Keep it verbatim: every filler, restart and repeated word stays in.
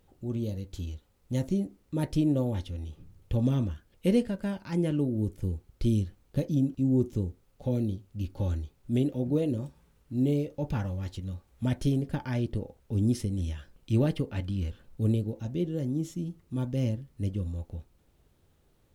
uriere tir. Nyathi matin nowacho ni, to mama, ere kaka anyalo wuotho tir ka in iwuotho koni gi koni? Min ogweno ne oparo wachno matin ka aito onyise niya, iwacho adier, onego abed ranyisi maber ne jomoko.